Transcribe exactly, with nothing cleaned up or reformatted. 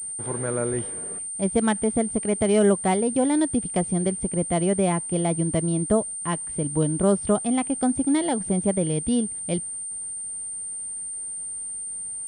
Conforme a la ley. Este martes el secretario local leyó la notificación del secretario de aquel ayuntamiento, Axel Buenrostro, en la que consigna la ausencia del edil. El